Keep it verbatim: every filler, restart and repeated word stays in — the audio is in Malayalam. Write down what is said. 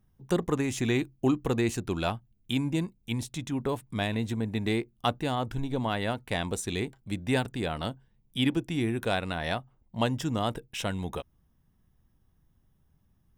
ഉത്തർപ്രദേശിലെ ഉൾപ്രദേശത്തുള്ള ഇന്ത്യൻ ഇൻസ്റ്റിറ്റ്യൂട്ട് ഓഫ് മാനേജ്മെന്റിന്റെ അത്യാധുനികമായ കാമ്പസിലെ വിദ്യാർത്ഥിയാണ് ഇരുപത്തിയേഴുകാരനായ മഞ്ജുനാഥ് ഷൺമുഖം.